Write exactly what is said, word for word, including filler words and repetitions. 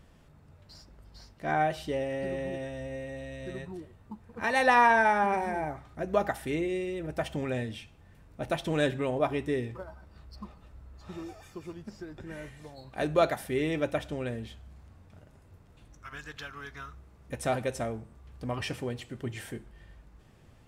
Cachê. Allez là. Va te boire un café, va t'acheter ton linge. Va t'acheter ton linge blanc, on va arrêter. Ton joli linge blanc. Va te boire un café, va t'acheter ton linge. Ah ben t'es jaloux les gars. Regarde ça, regarde ça. T'as ma réchauffé un petit peu pour du feu.